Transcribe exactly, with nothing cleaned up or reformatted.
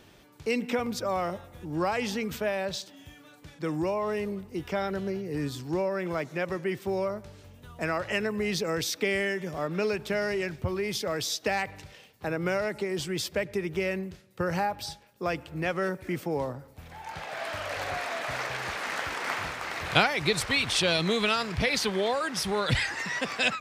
Incomes are rising fast. The roaring economy is roaring like never before. And our enemies are scared. Our military and police are stacked. And America is respected again, perhaps like never before. All right, good speech. Uh, moving on, the PACE Awards were...